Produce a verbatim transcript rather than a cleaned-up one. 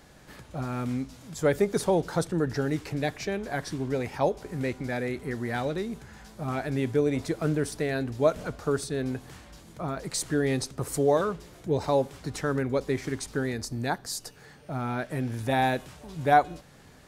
Um, so I think this whole customer journey connection actually will really help in making that a, a reality, uh, and the ability to understand what a person uh, experienced before will help determine what they should experience next, uh, and that that